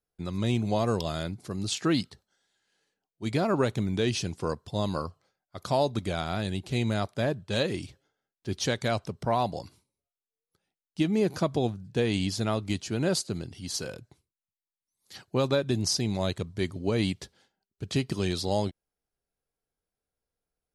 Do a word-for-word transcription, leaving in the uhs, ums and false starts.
and the main water line from the street. We got a recommendation for a plumber. I called the guy, and he came out that day to check out the problem. Give me a couple of days, and I'll get you an estimate, he said. Well, that didn't seem like a big wait, particularly as long